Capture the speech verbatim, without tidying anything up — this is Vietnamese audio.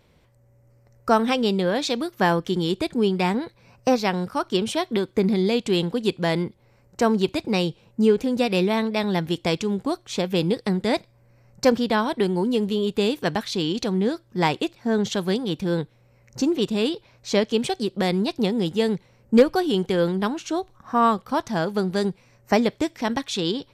Còn hai ngày nữa sẽ bước vào kỳ nghỉ Tết Nguyên Đán, e rằng khó kiểm soát được tình hình lây truyền của dịch bệnh. Trong dịp Tết này, nhiều thương gia Đài Loan đang làm việc tại Trung Quốc sẽ về nước ăn Tết. Trong khi đó, đội ngũ nhân viên y tế và bác sĩ trong nước lại ít hơn so với ngày thường. Chính vì thế, Sở Kiểm soát Dịch bệnh nhắc nhở người dân nếu có hiện tượng nóng sốt, ho, khó thở vân vân phải lập tức khám bác sĩ